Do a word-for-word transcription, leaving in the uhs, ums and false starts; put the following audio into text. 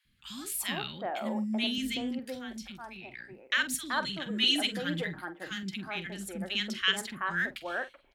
Also, also an amazing, an amazing content, content creator. creator. Absolutely, Absolutely amazing, amazing content, content, content creator. Does some fantastic, fantastic work. work.